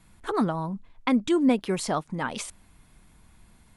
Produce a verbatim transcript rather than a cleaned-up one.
Come along, and do make yourself nice.